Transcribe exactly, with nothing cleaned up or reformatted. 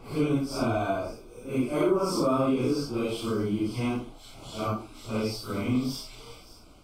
couldn't, uh, like, every once in a while you get this glitch where you can't jump place frames,